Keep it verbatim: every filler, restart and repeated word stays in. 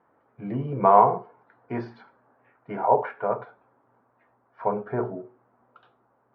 Lima ist die Hauptstadt von Peru.